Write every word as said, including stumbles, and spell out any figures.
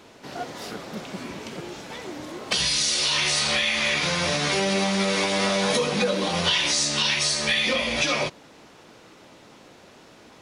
Vanilla ice, ice, baby. Yo, yo.